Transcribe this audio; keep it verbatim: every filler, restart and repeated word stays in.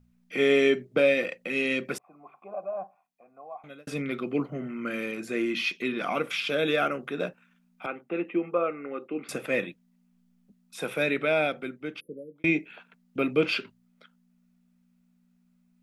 آآ ب آآ بس المشكلة بقى إن هو إحنا لازم نجيبوا لهم زي ش عارف الشال يعني وكده، هن تالت يوم بقى نودّوهم سفاري، سفاري بقى بالبيتش باجي بالبيتش